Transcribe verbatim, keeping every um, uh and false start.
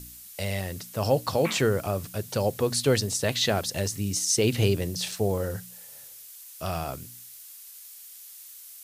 and the whole culture of adult bookstores and sex shops as these safe havens for um,